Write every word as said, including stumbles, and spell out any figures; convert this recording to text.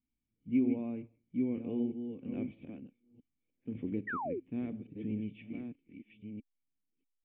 dy U R L and abstract. Don't forget to click tab between each field if you need